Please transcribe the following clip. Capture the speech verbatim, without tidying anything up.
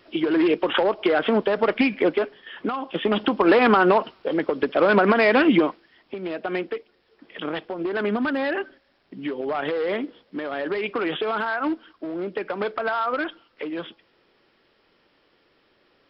Y yo le dije, por favor, ¿qué hacen ustedes por aquí? ¿Qué, qué? No, ese no es tu problema, no. Me contestaron de mal manera y yo inmediatamente respondí de la misma manera. Yo bajé, me bajé del vehículo, ellos se bajaron, hubo un intercambio de palabras, ellos